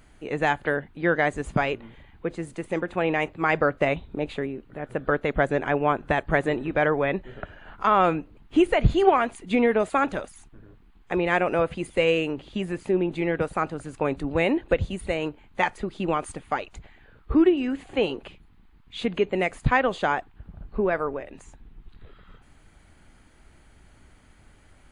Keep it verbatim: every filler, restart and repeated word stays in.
is after your guys' fight, which is December twenty-ninth, my birthday. Make sure you, that's a birthday present. I want that present. You better win. Um, he said he wants Junior Dos Santos. I mean, I don't know if he's saying he's assuming Junior Dos Santos is going to win, but he's saying that's who he wants to fight. Who do you think should get the next title shot, whoever wins?